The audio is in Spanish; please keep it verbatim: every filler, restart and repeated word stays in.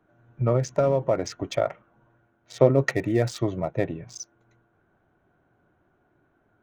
No estaba para escuchar, solo quería sus materias.